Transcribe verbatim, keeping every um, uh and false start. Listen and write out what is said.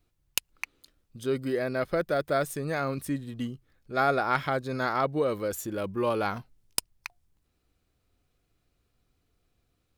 Dzogoe ene ƒe tata si nye aŋutiɖiɖi la le axadzi na abo eve si le blɔ la.